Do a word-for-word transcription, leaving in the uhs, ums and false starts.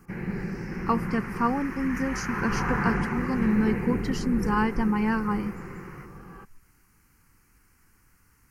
Auf der Pfaueninsel schuf er Stuckaturen im neugotischen Saal der Meierei.